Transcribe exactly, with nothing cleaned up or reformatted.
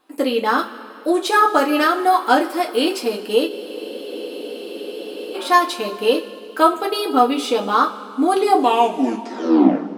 ગણતરીના ઊંચા પરિણામનો અર્થ એ છે કે અપેક્ષા છે કે કંપની ભવિષ્યમાં મૂલ્યમાં